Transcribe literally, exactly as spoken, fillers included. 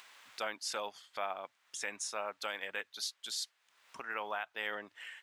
don't self uh, censor, don't edit. Just just put it all out there and